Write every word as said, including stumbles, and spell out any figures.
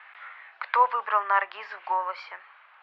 Кто выбрал Наргиз в «Голосе»?